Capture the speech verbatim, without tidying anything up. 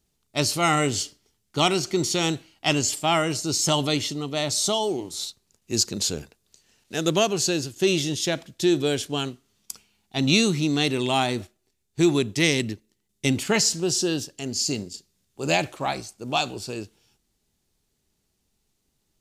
as far as God is concerned and as far as the salvation of our souls is concerned. Now the Bible says, Ephesians chapter two, verse one, and you he made alive who were dead in trespasses and sins. Without Christ, the Bible says,